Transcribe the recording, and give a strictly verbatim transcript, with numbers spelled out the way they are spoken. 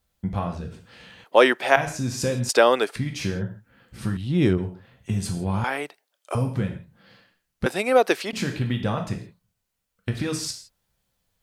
positive. While your past is set in stone, the future for you is wide open. But thinking about the future can be daunting. It feels